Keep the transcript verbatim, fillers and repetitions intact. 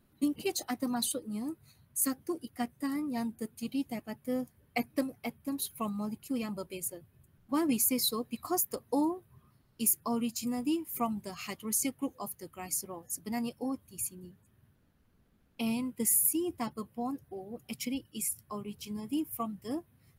Linkage ada maksudnya satu ikatan yang terdiri daripada atom-atoms from molecule yang berbeza. Why we say so? Because the O is originally from the hydroxyl group of the glycerol. Sebenarnya O di sini. And the C double bond O actually is originally from the